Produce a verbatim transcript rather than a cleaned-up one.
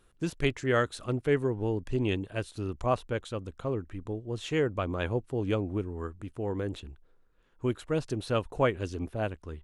This patriarch's unfavorable opinion as to the prospects of the colored people was shared by my hopeful young widower before mentioned, who expressed himself quite as emphatically.